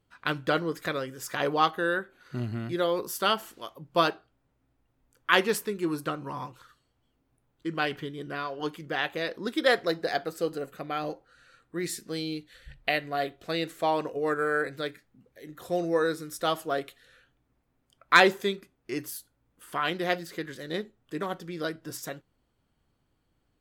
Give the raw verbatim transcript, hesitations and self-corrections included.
I'm done with kind of like the Skywalker, mm-hmm. you know, stuff. But I just think it was done wrong, in my opinion. Now looking back at looking at like the episodes that have come out recently, and like playing Fallen Order and like in Clone Wars and stuff, like I think it's fine to have these characters in it. They don't have to be like the center